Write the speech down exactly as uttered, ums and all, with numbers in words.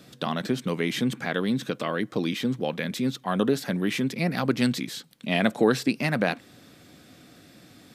Donatus, Novatians, Patarines, Cathari, Paulicians, Waldensians, Arnoldists, Henricians, and Albigenses. And of course, the Anabaptists.